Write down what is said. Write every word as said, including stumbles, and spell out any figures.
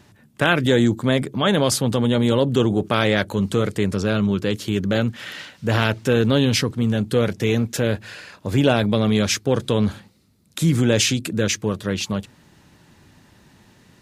Tárgyaljuk meg, majdnem azt mondtam, hogy ami a labdarúgó pályákon történt az elmúlt egy hétben, de hát nagyon sok minden történt a világban, ami a sporton kívül esik, de a sportra is nagy.